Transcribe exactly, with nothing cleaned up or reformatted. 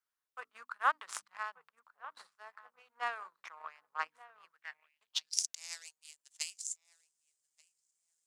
But you can understand, but you can understand, there can be no joy in life for me without Mitchell staring me in the face.